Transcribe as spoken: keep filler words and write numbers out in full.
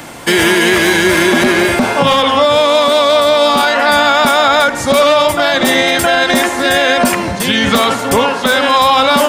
Although I had so many, many sins, Jesus took them all away.